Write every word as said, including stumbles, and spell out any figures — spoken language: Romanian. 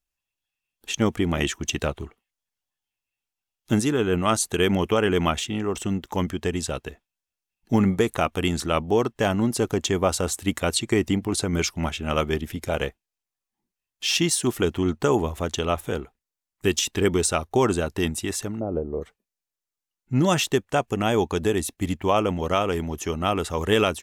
Și ne oprim aici cu citatul. În zilele noastre, motoarele mașinilor sunt computerizate. Un bec aprins la bord te anunță că ceva s-a stricat și că e timpul să mergi cu mașina la verificare. Și sufletul tău va face la fel. Deci trebuie să acorzi atenție semnalelor. Nu aștepta până ai o cădere spirituală, morală, emoțională sau relațională